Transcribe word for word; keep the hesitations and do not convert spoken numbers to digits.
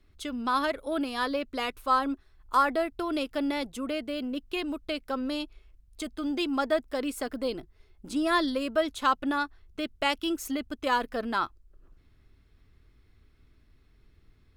च माहर होने आह्‌ले प्लेटफार्म, आर्डर ढोने कन्नै जुड़े दे निक्के मुट्टे कम्में च तुं'दी मदद करी सकदे न, जि'यां लेबल छापना ते पैकिंग स्लिप त्यार करना।